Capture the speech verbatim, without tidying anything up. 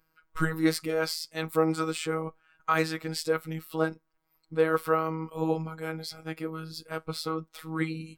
previous guests and friends of the show, Isaac and Stephanie Flint. They're from, oh my goodness, I think it was episode three.